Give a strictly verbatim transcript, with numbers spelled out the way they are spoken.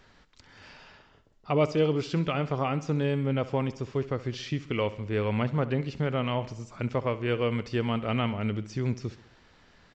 Aber es wäre bestimmt einfacher anzunehmen, wenn davor nicht so furchtbar viel schiefgelaufen wäre. Manchmal denke ich mir dann auch, dass es einfacher wäre, mit jemand anderem eine Beziehung zu